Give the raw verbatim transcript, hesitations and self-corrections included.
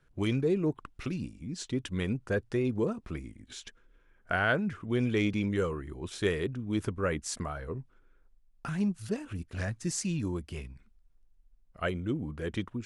When they looked pleased, it meant that they were pleased. And when Lady Muriel said, with a bright smile, "I'm very glad to see you again," I knew that it was